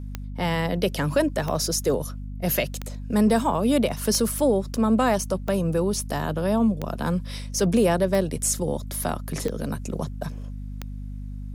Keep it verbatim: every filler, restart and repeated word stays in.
Det kanske inte har så stor effekt, men det har ju det. För så fort man börjar stoppa in bostäder i områden så blir det väldigt svårt för kulturen att låta.